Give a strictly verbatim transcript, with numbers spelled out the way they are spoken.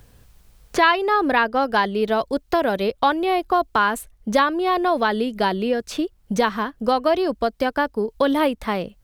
China ମ୍ରାଗ ଗାଲିର ଉତ୍ତରରେ ଅନ୍ୟ ଏକ ପାସ୍ ଜାମିଆନୱାଲି ଗାଲି ଅଛି, ଯାହା ଗଗରୀ ଉପତ୍ୟକାକୁ ଓହ୍ଲାଇଥାଏ ।